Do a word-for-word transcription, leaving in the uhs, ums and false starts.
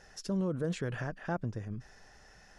Still no adventure had ha- happened to him.